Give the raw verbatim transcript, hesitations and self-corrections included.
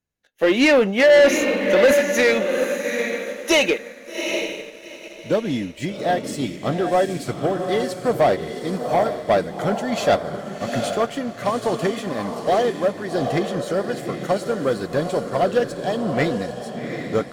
For you and yours to listen to. Dig it. W G X C underwriting support is provided in part by The Country Shepherd, a construction consultation and client representation service for custom residential projects and maintenance.